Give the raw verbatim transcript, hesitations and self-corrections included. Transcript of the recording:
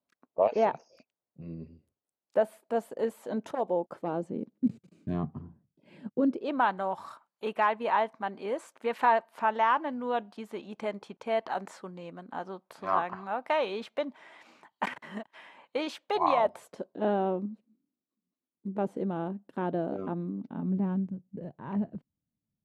Was? Ja. Mhm. Das, das ist ein Turbo quasi. Ja. Und immer noch, egal wie alt man ist, wir ver verlernen nur diese Identität anzunehmen. Also zu ja. sagen, okay, ich bin, ich bin wow. jetzt, äh, was immer gerade ja. am, am Lernen. Äh,